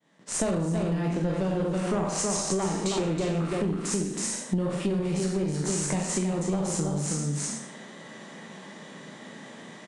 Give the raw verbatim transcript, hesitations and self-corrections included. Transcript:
So may neither the verbal frost blight your young feet, nor furious winds scatter your blossoms.